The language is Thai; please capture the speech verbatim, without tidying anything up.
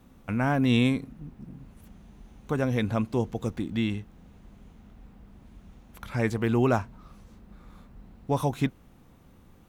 หน้านี้ก็ยังเห็นทำตัวปกติดีใครจะไปรู้ล่ะว่าเขาคิด